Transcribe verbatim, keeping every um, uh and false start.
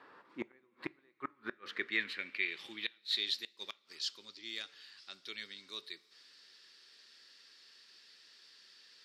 irreductible club de los que piensan que jubilarse es de cobardes, como diría Antonio Mingote.